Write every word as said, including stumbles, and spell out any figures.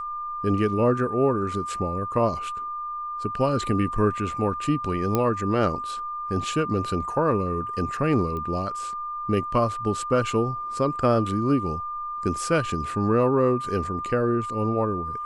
and get larger orders at smaller cost. Supplies can be purchased more cheaply in large amounts, and shipments in carload and trainload lots make possible special, sometimes illegal, concessions from railroads and from carriers on waterways.